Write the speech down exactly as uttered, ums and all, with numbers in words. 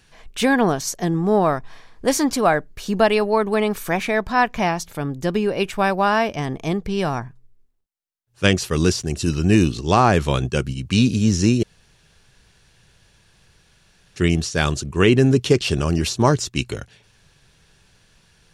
journalists, and more. Listen to our Peabody Award-winning Fresh Air podcast from W H Y Y and N P R. Thanks for listening to the news live on W B E Z. Dream sounds great in the kitchen on your smart speaker.